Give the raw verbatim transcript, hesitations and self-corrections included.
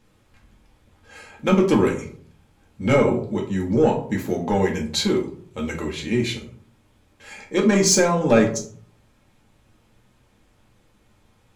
Number three, know what you want before going into a negotiation. It may sound like